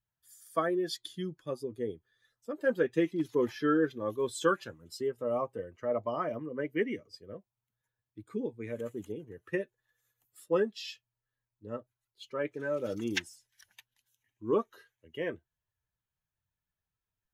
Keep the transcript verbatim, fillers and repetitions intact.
finest cube puzzle game. Sometimes I take these brochures and I'll go search them and see if they're out there and try to buy them to make videos, you know. Be cool if we had every game here. Pit, flinch, no, striking out on these. Rook, again.